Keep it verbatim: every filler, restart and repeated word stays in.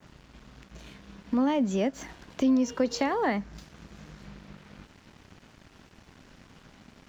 Молодец. Ты не скучала?